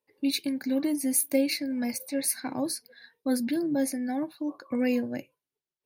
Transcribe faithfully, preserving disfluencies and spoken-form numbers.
which included the station master's house, was built by the Norfolk Railway.